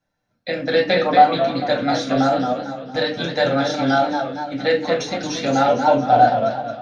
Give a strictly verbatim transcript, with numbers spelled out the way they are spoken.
En dret econòmic internacional, dret internacional i dret constitucional comparat.